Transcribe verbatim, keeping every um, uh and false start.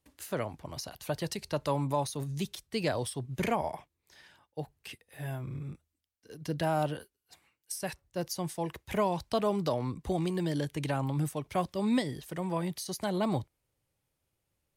för dem på något sätt. För att jag tyckte att de var så viktiga och så bra. Och um, det där sättet som folk pratade om dem påminner mig lite grann om hur folk pratade om mig. För de var ju inte så snälla mot.